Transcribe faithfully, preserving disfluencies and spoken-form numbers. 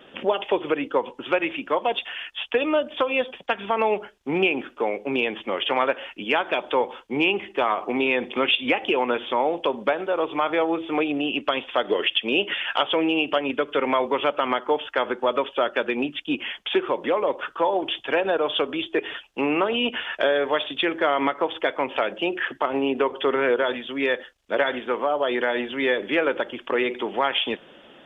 łatwo zweryfikować z tym, co jest tak zwaną miękką umiejętnością. Ale jaka to miękka umiejętność, jakie one są, to będę rozmawiał z moimi i Państwa gośćmi, a są nimi pani dr Małgorzata Makowska, wykładowca akademicki, psychobiolog, coach, trener osobisty, no i e, właścicielka Makowska Consulting. Pani doktor realizuje, realizowała i realizuje wiele takich projektów właśnie